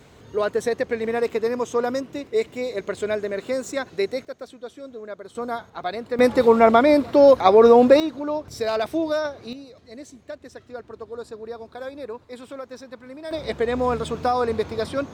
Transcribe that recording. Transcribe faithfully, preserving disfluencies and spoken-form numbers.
Los antecedentes preliminares que tenemos solamente es que el personal de emergencia detecta esta situación de una persona aparentemente con un armamento a bordo de un vehículo, se da la fuga y en ese instante se activa el protocolo de seguridad con Carabineros. Esos son los antecedentes preliminares, esperemos el resultado de la investigación.